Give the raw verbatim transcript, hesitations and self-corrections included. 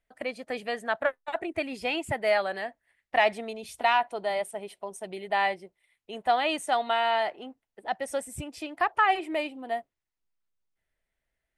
acredita, às vezes, na própria inteligência dela, né? Para administrar toda essa responsabilidade. Então é isso, é uma... a pessoa se sentir incapaz mesmo, né?